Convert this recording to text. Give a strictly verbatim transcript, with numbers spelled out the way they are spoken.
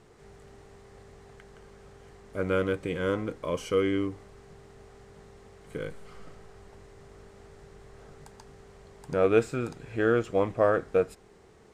And then at the end, I'll show you. Okay. Now this is, here is one part that's